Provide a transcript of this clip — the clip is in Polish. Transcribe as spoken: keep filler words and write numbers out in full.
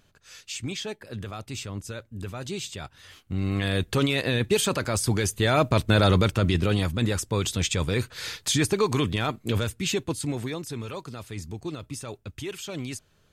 Śmiszek dwa tysiące dwadzieścia. To nie pierwsza taka sugestia partnera Roberta Biedronia w mediach społecznościowych. trzydziestego grudnia we wpisie podsumowującym rok na Facebooku napisał: pierwsza nie